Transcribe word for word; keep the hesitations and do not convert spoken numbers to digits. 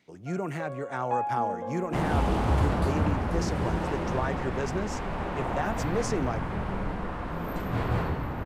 You don't have your hour of power. You don't have your daily disciplines that drive your business. If that's missing, Mike,